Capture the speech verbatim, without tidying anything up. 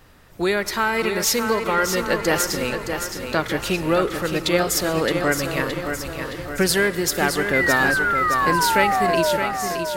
We are tied in a single garment of destiny, Doctor King wrote from the jail cell in Birmingham. Preserve this fabric, O God, and strengthen each of us.